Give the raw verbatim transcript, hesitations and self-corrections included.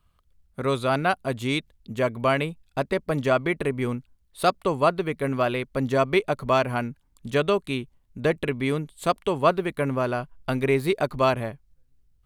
ਰੋਜ਼ਾਨਾ ਅਜੀਤ, ਜਗਬਾਣੀ ਅਤੇ ਪੰਜਾਬੀ ਟ੍ਰਿਬਿਊਨ ਸਭ ਤੋਂ ਵੱਧ ਵਿਕਣ ਵਾਲੇ ਪੰਜਾਬੀ ਅਖ਼ਬਾਰ ਹਨ, ਜਦੋਂ ਕਿ ਦ ਟ੍ਰਿਬਿਊਨ ਸਭ ਤੋਂ ਵੱਧ ਵਿਕਣ ਵਾਲਾ ਅੰਗਰੇਜ਼ੀ ਅਖ਼ਬਾਰ ਹੈ।